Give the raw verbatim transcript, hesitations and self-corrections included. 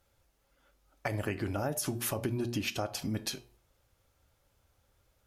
Ein Regionalzug verbindet die Stadt mit